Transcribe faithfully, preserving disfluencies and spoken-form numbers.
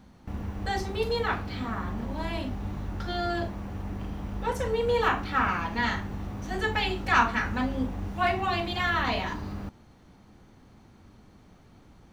แต่ฉันไม่มีหลักฐานเว้ยคือว่าฉันไม่มีหลักฐานอ่ะฉันจะไปกล่าวหามันพลอยๆไม่ได้อ่ะ